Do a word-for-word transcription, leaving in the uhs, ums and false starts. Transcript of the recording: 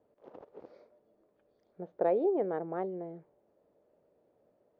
Настроение нормальное.